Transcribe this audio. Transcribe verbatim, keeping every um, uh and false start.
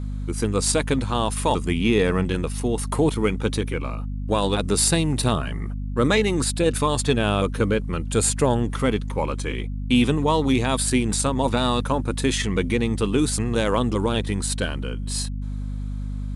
both in the second half of the year and in the fourth quarter in particular, while at the same time remaining steadfast in our commitment to strong credit quality, even while we have seen some of our competition beginning to loosen their underwriting standards.